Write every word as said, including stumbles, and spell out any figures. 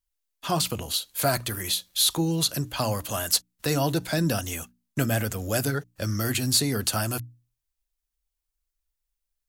Hospitals, factories, schools, and power plants, they all depend on you, no matter the weather, emergency, or time of